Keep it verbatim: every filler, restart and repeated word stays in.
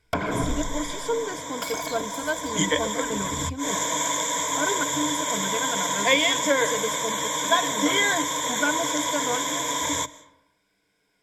Si de por sí son descontextualizadas en el fondo en el origen de la ahora imagínense cuando llegan a la red social, se descontextualizan. Jugamos este rol